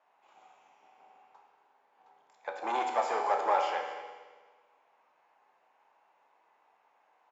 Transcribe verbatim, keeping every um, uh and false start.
Отменить посылку от Маши.